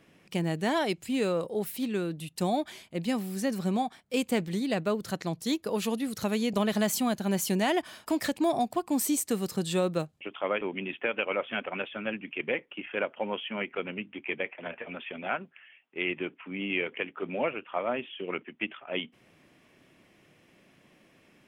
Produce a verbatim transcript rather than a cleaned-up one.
Canada. Et puis, euh, au fil du temps, eh bien, vous vous êtes vraiment établi là-bas outre-Atlantique. Aujourd'hui, vous travaillez dans les relations internationales. Concrètement, en quoi consiste votre job? Je travaille au ministère des Relations internationales du Québec, qui fait la promotion économique du Québec à l'international. Et depuis quelques mois, je travaille sur le pupitre Haïti.